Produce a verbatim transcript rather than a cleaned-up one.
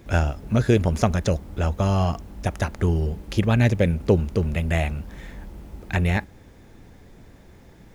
เอ่อเมื่อคืนผมส่องกระจกแล้วก็จับจับดูคิดว่าน่าจะเป็นตุ่มตุ่มแดงๆอันเนี้ย